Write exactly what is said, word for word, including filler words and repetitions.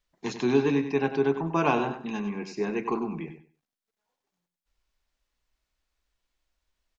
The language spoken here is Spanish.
Estudios de Literatura Comparada en la Universidad de Columbia.